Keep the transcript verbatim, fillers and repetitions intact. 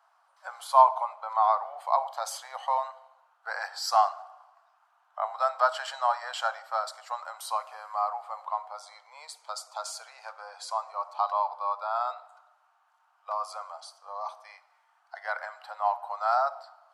امساک بمعروف او تسریح به احسان. فرمودن وجهش این آیه شریفه است که چون امساک معروف امکان پذیر نیست، پس تسریح به احسان یا طلاق دادن لازم است و وقتی اگر امتناع کند